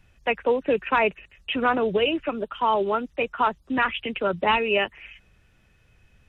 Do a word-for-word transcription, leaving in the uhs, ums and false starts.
suspects also tried to run away from the car once their car smashed into a barrier.